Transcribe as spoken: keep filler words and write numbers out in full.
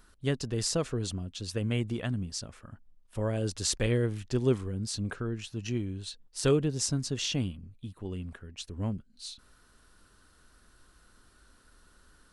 Yet did they suffer as much as they made the enemy suffer. For as despair of deliverance encouraged the Jews, so did a sense of shame equally encourage the Romans.